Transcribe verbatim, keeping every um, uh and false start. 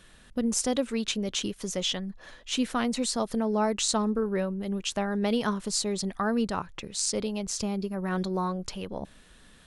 But instead of reaching the chief physician, she finds herself in a large somber room in which there are many officers and army doctors sitting and standing around a long table.